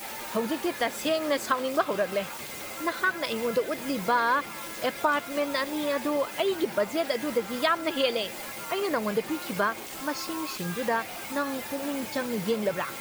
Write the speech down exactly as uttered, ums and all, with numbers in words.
ꯍꯧꯖꯤꯛꯇꯤ ꯇꯁꯦꯡꯅ ꯁꯥꯎꯅꯤꯡꯕ ꯍꯧꯔꯛꯂꯦ꯫ ꯅꯍꯥꯛꯅ ꯑꯩꯉꯣꯟꯗ ꯎꯠꯂꯤꯕ ꯑꯦꯄꯥꯔꯠꯃꯦꯟ ꯑꯅꯤ ꯑꯗꯨ ꯑꯩꯒꯤ ꯕꯖꯦꯠ ꯑꯗꯨꯗꯒꯤ ꯌꯥꯝꯅ ꯍꯦꯜꯂꯦ꯫ ꯑꯩꯅ ꯅꯉꯣꯟꯗ ꯄꯤꯈꯤꯕ ꯃꯁꯤꯡꯁꯤꯡꯗꯨꯗ ꯅꯪ ꯄꯨꯛꯅꯤꯡ ꯆꯪꯅ ꯌꯦꯡꯂꯕ꯭ꯔꯥ?